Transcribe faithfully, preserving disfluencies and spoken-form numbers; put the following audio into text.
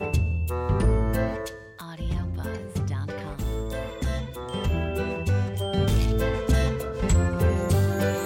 audio buzz dot com